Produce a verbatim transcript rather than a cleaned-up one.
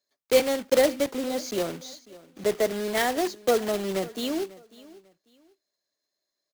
tenen tres declinacions, determinades pel nominatiu